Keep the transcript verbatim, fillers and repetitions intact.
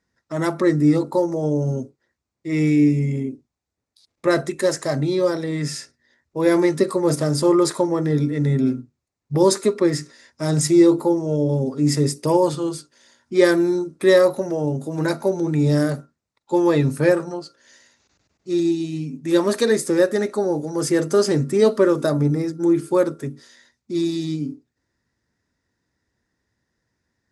Han aprendido como eh, prácticas caníbales. Obviamente como están solos como en el, en el bosque, pues han sido como incestuosos y han creado como, como una comunidad como de enfermos. Y digamos que la historia tiene como, como cierto sentido, pero también es muy fuerte. Y